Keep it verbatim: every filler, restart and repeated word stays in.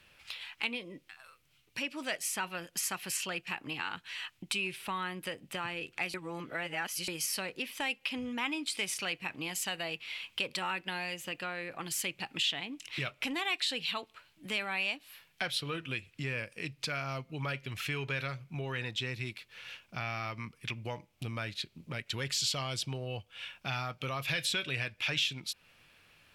And in people that suffer suffer sleep apnea, do you find that they, as a rule, so if they can manage their sleep apnea, so they get diagnosed, they go on a C PAP machine, yep. can that actually help their A F? Absolutely, yeah. It uh, will make them feel better, more energetic. Um, it'll want them make, make to exercise more. Uh, but I've had certainly had patients